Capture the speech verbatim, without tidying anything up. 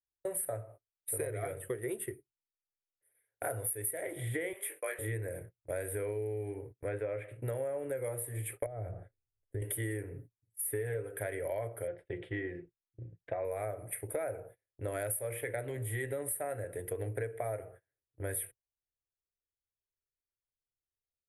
lançar, se eu não me Será? engano. Tipo, a gente? Ah, não sei se a gente pode ir, né? Mas eu, mas eu acho que não é um negócio de tipo, ah, tem que ser carioca, tem que tá lá. Tipo, claro, não é só chegar no dia e dançar, né? Tem todo um preparo. Mas, tipo,